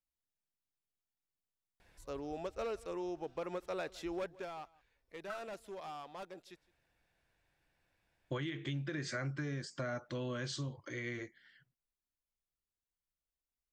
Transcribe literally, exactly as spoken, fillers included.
tsaro matsalar tsaro babbar matsala ce wadda idan ana so a magance. Oye, qué interesante está todo eso. Eh,